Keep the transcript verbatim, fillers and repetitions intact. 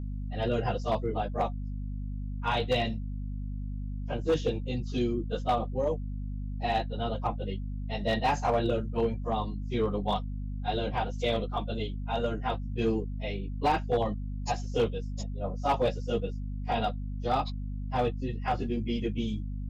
and I learned how to solve real-life problems. I then transitioned into the startup world at another company, and then that's how I learned going from zero to one. I learned how to scale the company. I learned how to build a platform as a service, and, you know, software as a service kind of job, how to, how to do B two B